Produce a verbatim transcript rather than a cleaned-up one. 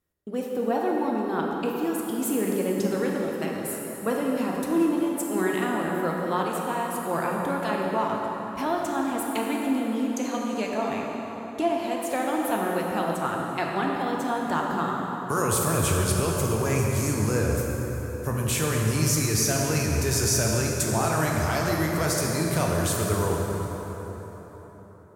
With the weather warming up, it feels easier to get into the rhythm of things. Whether you have twenty minutes or an hour for a Pilates class or outdoor guided walk, Peloton has everything you need to help you get going. Get a head start on summer with Peloton at one peloton dot com. Burroughs Furniture is built for the way you live. From ensuring easy assembly and disassembly to honoring highly requested new colors for the room.